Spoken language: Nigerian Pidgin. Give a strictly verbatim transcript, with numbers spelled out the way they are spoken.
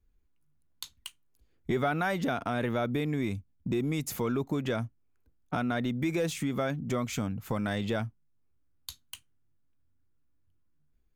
River Niger and River Benue dey meet for Lokoja and na the biggest river junction for Naija.